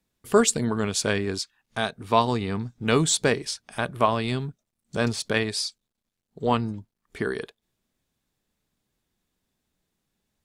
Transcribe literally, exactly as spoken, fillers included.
The first thing we're going to say is at volume, no space, at volume, then space, one period.